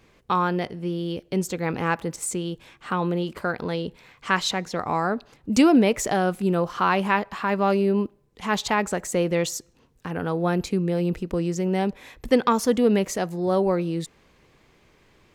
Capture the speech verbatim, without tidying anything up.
on the Instagram app and to see how many currently hashtags there are. Do a mix of, you know, high ha- high volume hashtags, like say there's, I don't know, one, two million people using them, but then also do a mix of lower used